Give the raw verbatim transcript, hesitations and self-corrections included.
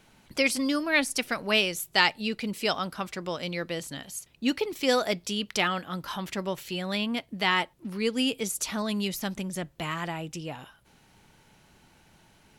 There's numerous different ways that you can feel uncomfortable in your business. You can feel a deep down uncomfortable feeling that really is telling you something's a bad idea.